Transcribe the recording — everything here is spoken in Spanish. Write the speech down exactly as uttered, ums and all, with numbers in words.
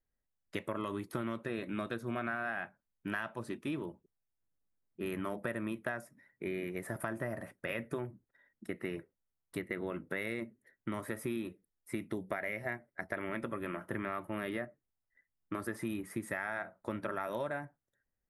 que por lo visto no te, no te suma nada, nada positivo. Eh, no permitas eh, esa falta de respeto que te, que te golpee. No sé si, si tu pareja, hasta el momento, porque no has terminado con ella, no sé si, si sea controladora